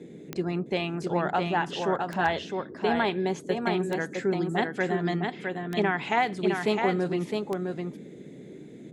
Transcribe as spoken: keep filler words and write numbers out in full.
doing things doing or of things that shortcut, of that shortcut, they might miss the they things that are the truly meant for them. And for them. in our heads, we think we're moving. Think we're moving.